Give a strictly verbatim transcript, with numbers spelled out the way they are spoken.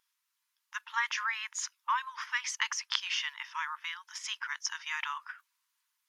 The pledge reads, "I will face execution if I reveal the secrets of Yodok."